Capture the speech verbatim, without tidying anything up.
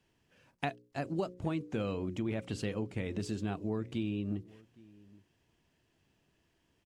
At, at what point, though, do we have to say, okay, this is not working?